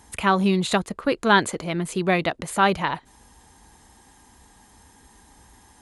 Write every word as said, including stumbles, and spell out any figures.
Calhoun shot a quick glance at him as he rode up beside her.